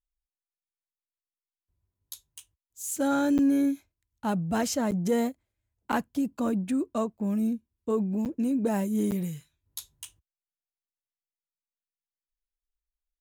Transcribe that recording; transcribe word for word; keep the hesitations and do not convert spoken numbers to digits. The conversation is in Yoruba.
sanni abacha jẹ́ akíkanjú ọkùnrin ogun nígbà ayé rẹ̀